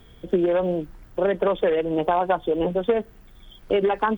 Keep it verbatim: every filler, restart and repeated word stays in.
decidieron retroceder en estas vacaciones. Entonces, eh, la cantidad